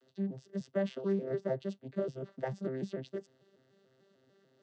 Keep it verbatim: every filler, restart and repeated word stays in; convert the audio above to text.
students especially, or is that just because of that's the research that's